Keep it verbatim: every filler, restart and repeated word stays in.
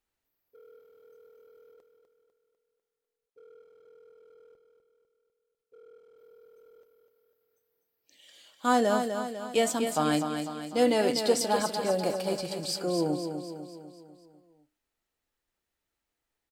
Hi, love. Yes, I'm fine. No, no, it's just that I have to go and get Katie from school.